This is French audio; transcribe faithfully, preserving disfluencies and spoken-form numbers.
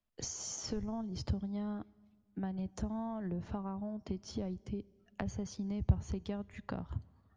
Selon l'historien Manéthon, le pharaon Téti a été assassiné par ses gardes du corps.